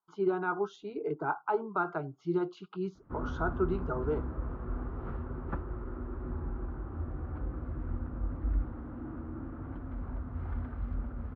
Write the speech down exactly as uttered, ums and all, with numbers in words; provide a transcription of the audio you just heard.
aintzira nagusi eta hainbat aintzira txikiz osaturik daude.